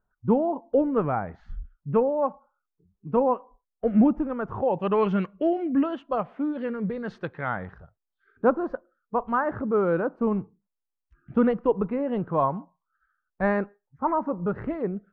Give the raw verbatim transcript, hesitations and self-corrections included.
Door onderwijs, door, door ontmoetingen met God, waardoor ze een onblusbaar vuur in hun binnenste krijgen. Dat is wat mij gebeurde toen, toen ik tot bekering kwam. En vanaf het begin